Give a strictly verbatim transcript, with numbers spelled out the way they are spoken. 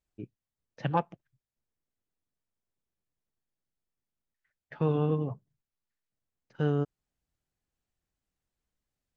ฉันว่าเธอเธอ